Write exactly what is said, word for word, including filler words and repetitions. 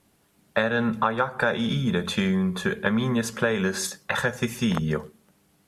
Add an Ayaka Iida tune to Aminia's playlist Ejercicio.